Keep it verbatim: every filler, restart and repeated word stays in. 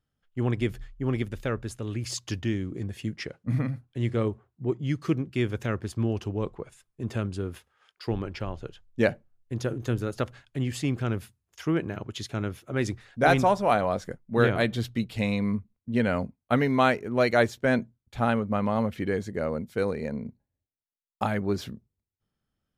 You want to give you want to give the therapist the least to do in the future. Mm-hmm. And you go, well, you couldn't give a therapist more to work with in terms of trauma in childhood. Yeah. In, ter- in terms of that stuff. And you seem kind of through it now, which is kind of amazing. That's I mean, also ayahuasca, where yeah. I just became, you know, I mean, my, like I spent time with my mom a few days ago in Philly, and I was